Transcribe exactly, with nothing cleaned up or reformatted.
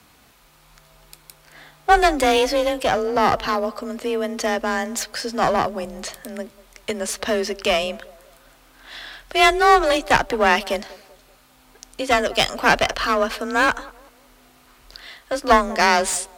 One of them days we don't get a lot of power coming through wind turbines because there's not a lot of wind in the in the supposed game. But yeah, normally that'd be working. You'd end up getting quite a bit of power from that, as long as